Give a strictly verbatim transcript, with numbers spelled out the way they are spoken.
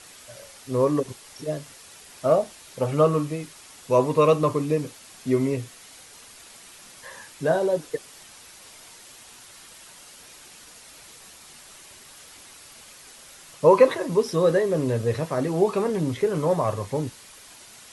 نقول له خلاص يعني. اه رحنا له البيت وابوه طردنا كلنا يوميها. لا لا دي- هو كان خايف، بص هو دايما بيخاف عليه، وهو كمان المشكله ان هو معرفهمش.